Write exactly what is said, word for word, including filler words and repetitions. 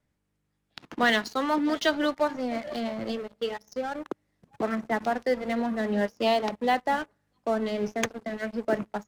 Bueno, somos muchos grupos de, eh, de investigación. Por nuestra parte tenemos la Universidad de La Plata con el Centro Tecnológico Aeroespacial